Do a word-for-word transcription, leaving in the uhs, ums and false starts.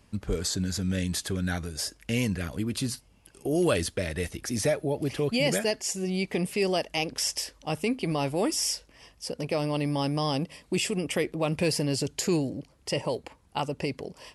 person as a means to another's end, aren't we? Which is always bad ethics. Is that what we're talking yes, about? Yes, that's the, you can feel that angst, I think, in my voice, certainly going on in my mind. We shouldn't treat one person as a tool to help other people.